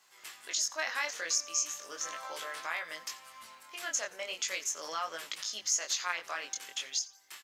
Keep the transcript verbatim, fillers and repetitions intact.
which is quite high for a species that lives in a colder environment. Penguins have many traits that allow them to keep such high body temperatures.